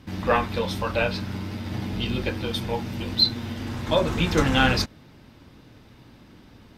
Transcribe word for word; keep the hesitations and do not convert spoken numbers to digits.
ground kills for that. You look at those smoke films. Well, the B thirty-nine is